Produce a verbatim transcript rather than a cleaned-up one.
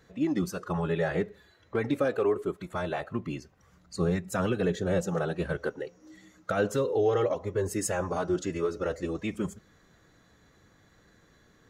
तीन दिवसात कमवलेले आहेत twenty five crore fifty five lakh rupees. सो हे चांगलं कलेक्शन आहे असं म्हणायला काही हरकत नाही. कालचं ओव्हरऑल ऑक्युपन्सी सॅम बहादूरची दिवसभरातली होती